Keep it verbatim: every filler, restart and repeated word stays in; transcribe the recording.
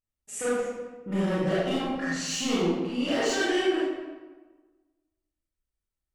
קצת מרגעים קשים, כי יש הרגע.